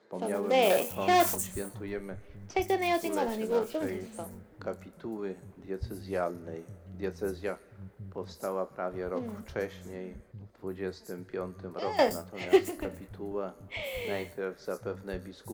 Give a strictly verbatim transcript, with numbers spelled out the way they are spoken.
Pomniałem stąd, poświętujemy naszej kapituły diecezjalnej. Diecezja powstała prawie rok hmm. wcześniej, w dwudziestym piątym roku, natomiast kapituła najpierw zapewne biskup